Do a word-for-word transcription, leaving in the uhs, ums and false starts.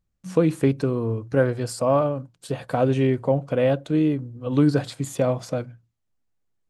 Foi feito pra viver só cercado de concreto e luz artificial, sabe?